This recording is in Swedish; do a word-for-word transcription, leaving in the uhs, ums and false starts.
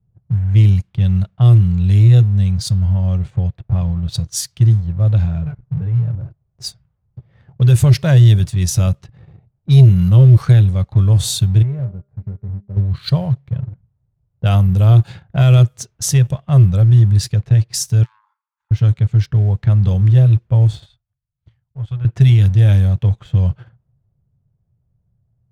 vilken anledning som har fått Paulus att skriva det här brevet. Och det första är givetvis att inom själva Kolosserbrevet försöka hitta orsaken. Det andra är att se på andra bibliska texter, försöka förstå, kan de hjälpa oss? Och så det tredje är ju att också